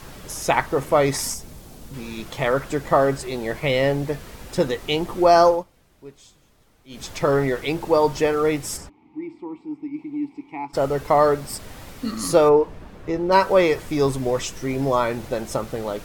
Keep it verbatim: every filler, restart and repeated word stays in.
sacrifice the character cards in your hand to the Inkwell, which each turn your Inkwell generates resources that you can use to cast other cards. Mm-hmm. So in that way it feels more streamlined than something like